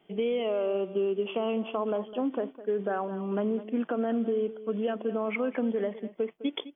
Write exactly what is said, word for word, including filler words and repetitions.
euh, de, de faire une formation parce que bah, on manipule quand même des produits un peu dangereux comme de l'acide caustique.